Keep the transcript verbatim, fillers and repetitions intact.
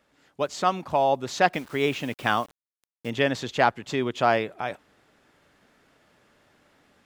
what some call the second creation account in Genesis chapter two, which I, I